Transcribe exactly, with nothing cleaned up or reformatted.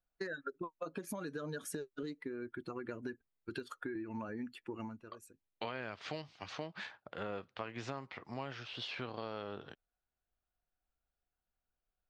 Et, euh, toi, quelles sont les dernières séries que, que tu as regardées? Peut-être qu'il y en a une qui pourrait m'intéresser. Ouais, à fond, à fond. Euh, par exemple, moi, je suis sur euh,